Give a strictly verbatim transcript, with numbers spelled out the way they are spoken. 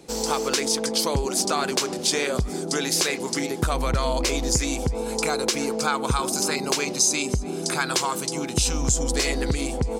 Population control, it started with the jail. Really slavery that covered all A to Z. Gotta be a powerhouse, this ain't no agency. Kinda hard for you to choose who's the enemy.